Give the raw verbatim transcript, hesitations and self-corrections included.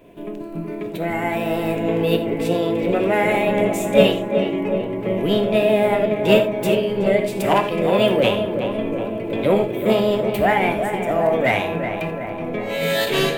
Try and make me change my mind and stay. We never did too much talking anyway. Don't think twice, it's alright.